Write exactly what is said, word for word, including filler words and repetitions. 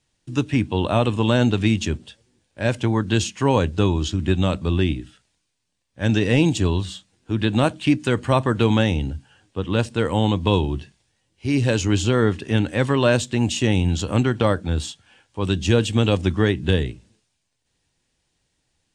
the people out of the land of Egypt, afterward destroyed those who did not believe. And the angels, who did not keep their proper domain, but left their own abode, he has reserved in everlasting chains under darkness for the judgment of the great day.